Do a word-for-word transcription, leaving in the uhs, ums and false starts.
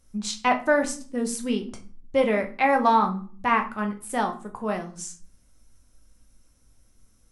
At first, though sweet, bitter, ere long, back on itself recoils.